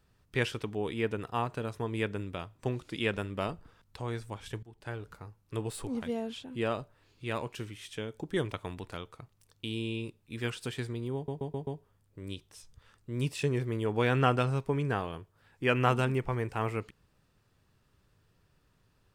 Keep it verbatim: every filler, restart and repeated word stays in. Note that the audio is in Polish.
Pierwsze to było jeden A, teraz mam jeden B. Punkt jeden B to jest właśnie butelka. No bo słuchaj, nie wierzę. Ja, ja oczywiście kupiłem taką butelkę. I, I wiesz, co się zmieniło? Nic. Nic się nie zmieniło, bo ja nadal zapominałem. Ja nadal nie pamiętałem, że